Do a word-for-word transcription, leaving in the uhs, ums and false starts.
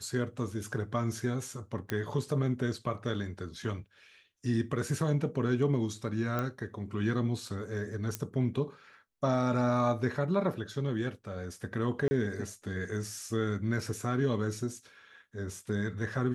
ciertas discrepancias porque justamente es parte de la intención. Y precisamente por ello me gustaría que concluyéramos eh, en este punto para dejar la reflexión abierta. Este, creo que este, es eh, necesario a veces este, dejar